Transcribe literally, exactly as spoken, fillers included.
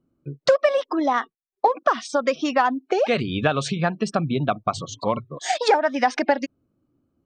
Tu película, ¿un paso de gigante? Querida, los gigantes también dan pasos cortos. Y ahora dirás que perdí...